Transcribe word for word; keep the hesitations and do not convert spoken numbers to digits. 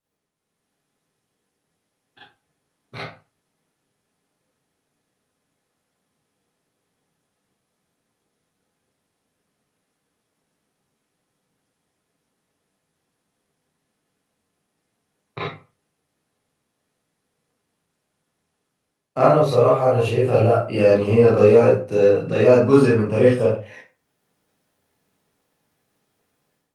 أنا بصراحة أنا شايفها لأ، يعني هي ضيّعت ضيّعت جزء من تاريخها.